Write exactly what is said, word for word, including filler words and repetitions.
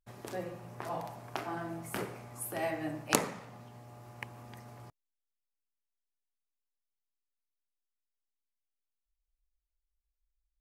three, four, five, six, seven, eight.